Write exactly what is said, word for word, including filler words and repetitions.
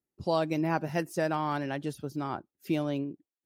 plug and have a headset on, and I just was not feeling